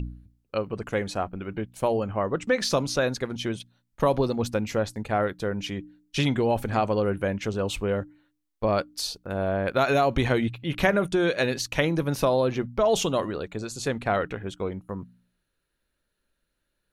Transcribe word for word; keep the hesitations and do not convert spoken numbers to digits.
uh, where the crimes happened. It would be following her, which makes some sense given she was probably the most interesting character, and she, she can go off and have other adventures elsewhere. But uh, that that'll be how you you kind of do it, and it's kind of anthology, but also not really, because it's the same character who's going from